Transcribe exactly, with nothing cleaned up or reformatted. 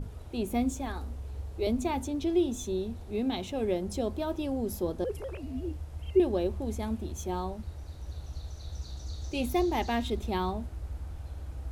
第三项，原价金之利息与买受人就标的物所得视为互相抵消。第三百八十条，